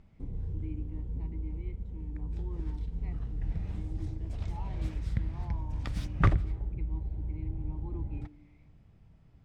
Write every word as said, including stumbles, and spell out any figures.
devi ringraziare di avercelo il lavoro, certo ti devo ringraziare, però neanche posso tenere un lavoro che